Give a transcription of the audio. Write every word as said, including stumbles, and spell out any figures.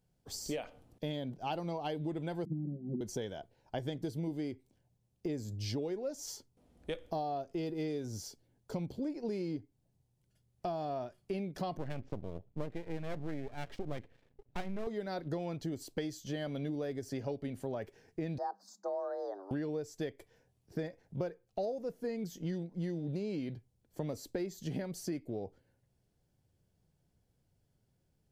Yeah. And I don't know, I would have never thought I would say that. I think this movie is joyless. Yep. Uh, it is completely uh, incomprehensible, like in every actual, like, I know you're not going to Space Jam: A New Legacy hoping for like in-depth story and realistic thing, but all the things you you need from a Space Jam sequel